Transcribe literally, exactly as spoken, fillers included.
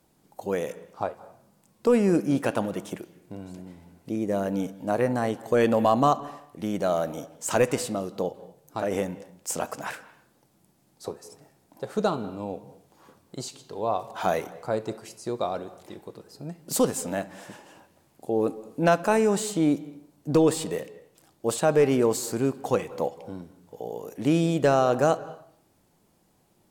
声、はい、という言い方もできる。うん、リーダーになれない声のままリーダーにされてしまうと大変辛くなる。はい、そうですね。じゃあ普段の意識とは変えていく必要があるっていうことですよね。はい、そうですね。こう仲良し同士でおしゃべりをする声と、うん、リーダーが